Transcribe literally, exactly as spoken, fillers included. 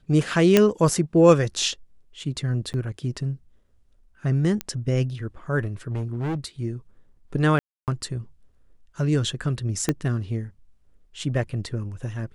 Mikhail Osipovich, she turned to Rakitin. I meant to beg your pardon for being rude to you, but now I don't want to. Alyosha, come to me. Sit down here. She beckoned to him with a happy